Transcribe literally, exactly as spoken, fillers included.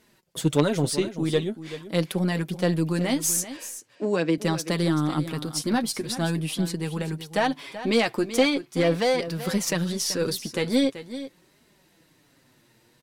Ce tournage, on sait où il a lieu ? Elle tournait à l'hôpital de Gonesse, où avait été installé un, un plateau de cinéma, puisque le scénario du film se déroule à l'hôpital. Mais à côté, il y avait de vrais services hospitaliers.